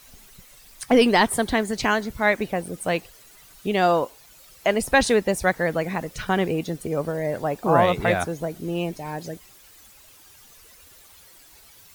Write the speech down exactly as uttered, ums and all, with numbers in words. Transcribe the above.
I think that's sometimes the challenging part, because it's like, you know, and especially with this record, like I had a ton of agency over it. Like all right, the parts yeah. was like me and Dad, like